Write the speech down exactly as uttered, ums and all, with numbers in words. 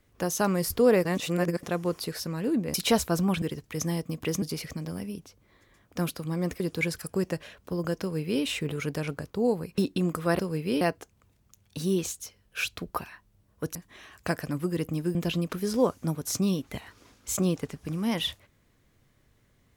Та самая история, раньше надо как-то работать их самолюбие. Сейчас, возможно, говорит, признают, не признают, здесь их надо ловить. Потому что в момент, когда уже с какой-то полуготовой вещью или уже даже готовой, и им говорят, есть штука. Вот как она выгорит, не выгорит, даже не повезло, но вот с ней-то, с ней-то, ты понимаешь?